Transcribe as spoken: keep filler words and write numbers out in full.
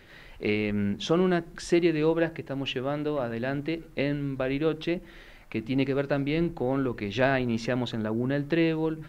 Eh, son una serie de obras que estamos llevando adelante en Bariloche, que tiene que ver también con lo que ya iniciamos en Laguna El Trébol,